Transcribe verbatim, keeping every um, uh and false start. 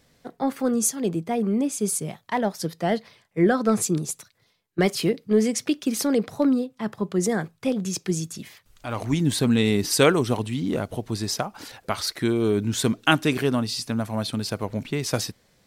en fournissant les détails nécessaires à leur sauvetage lors d'un sinistre. Mathieu nous explique qu'ils sont les premiers à proposer un tel dispositif. Alors oui, nous sommes les seuls aujourd'hui à proposer ça parce que nous sommes intégrés dans les systèmes d'information des sapeurs-pompiers et ça c'est